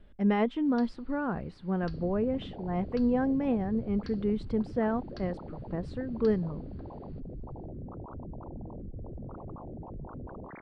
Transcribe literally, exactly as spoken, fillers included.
Imagine my surprise when a boyish, laughing young man introduced himself as Professor Glenholdt.